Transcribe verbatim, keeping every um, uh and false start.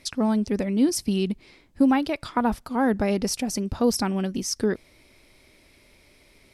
scrolling through their newsfeed who might get caught off guard by a distressing post on one of these groups.